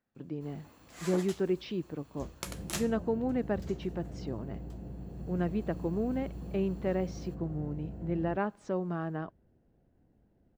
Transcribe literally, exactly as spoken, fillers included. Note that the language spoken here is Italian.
ordine, di aiuto reciproco, di una comune partecipazione, una vita comune e interessi comuni nella razza umana